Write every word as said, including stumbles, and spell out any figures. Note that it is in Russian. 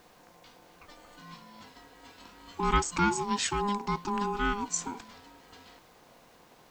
Рассказываешь анекдоты, мне нравится.